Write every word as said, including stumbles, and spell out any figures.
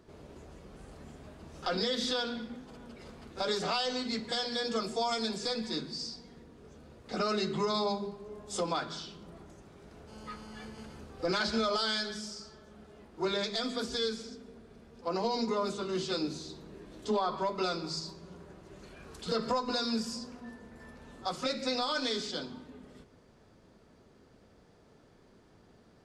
A nation that is highly dependent on foreign incentives can only grow so much. The National Alliance will lay emphasis on homegrown solutions to our problems, to the problems afflicting our nation.